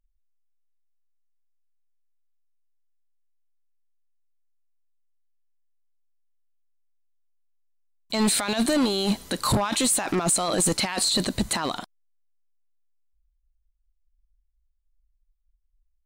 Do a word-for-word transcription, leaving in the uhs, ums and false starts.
In front of the knee, the quadricep muscle is attached to the patella.